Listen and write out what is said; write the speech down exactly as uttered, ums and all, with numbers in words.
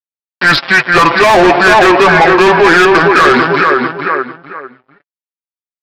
इसकी चर्चा होती है, कहते मंगल को एक घंटा है।